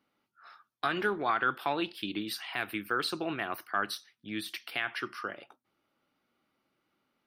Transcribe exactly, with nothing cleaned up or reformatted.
Underwater polychaetes have reversible mouthparts used to capture prey.